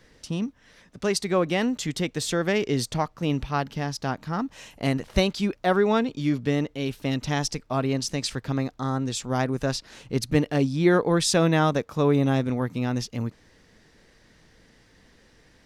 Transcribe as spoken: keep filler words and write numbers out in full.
team. The place to go again to take the survey is talk clean podcast dot com. And thank you, everyone. You've been a fantastic audience. Thanks for coming on this ride with us. It's been a year or so now that Chloe and I have been working on this, and we